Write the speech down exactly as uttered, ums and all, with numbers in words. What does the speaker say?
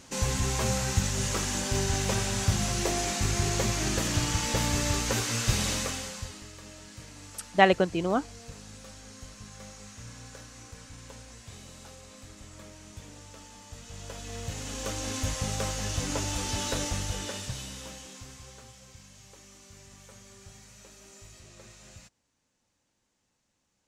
Dale, continúa.